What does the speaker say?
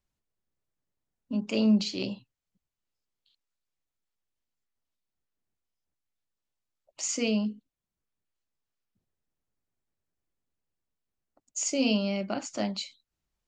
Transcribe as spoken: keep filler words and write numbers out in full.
Entendi. Sim, sim, é bastante.